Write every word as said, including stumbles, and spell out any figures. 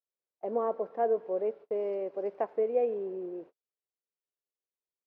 hemos apostado por este, por esta feria y